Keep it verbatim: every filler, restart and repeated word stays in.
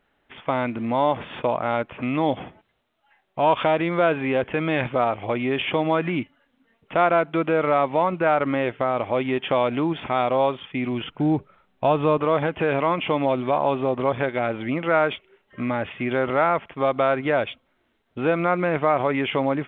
اسفند ماه ساعت نه. آخرین وضعیت محورهای شمالی: تردد روان در محورهای چالوس، هراز، فیروزکوه، آزادراه تهران شمال و آزادراه قزوین رشت، مسیر رفت و برگشت. ضمناً محورهای شمالی